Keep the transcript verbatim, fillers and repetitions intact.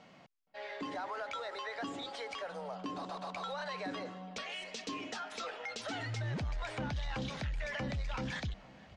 क्या बोला तू? एमिवे का सीन चेंज कर दूंगा। भगवान है क्या बे?